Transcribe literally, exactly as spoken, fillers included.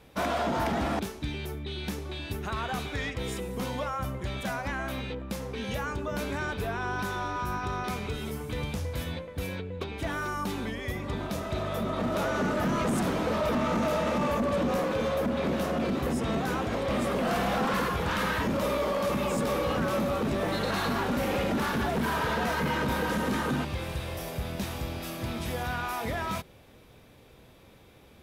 Hadapi sebuah rintangan yang menghadap kami balas selalu